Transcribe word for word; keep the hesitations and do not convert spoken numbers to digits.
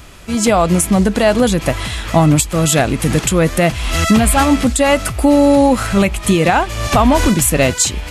odnosno da predlažete ono što želite da čujete. Na samom početku lektira, pa moglo bi se reći